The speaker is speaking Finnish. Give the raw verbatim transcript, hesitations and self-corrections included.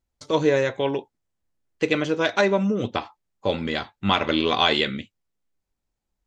ohjaaja, kun on ollut tekemässä jotain aivan muuta hommia Marvelilla aiemmin.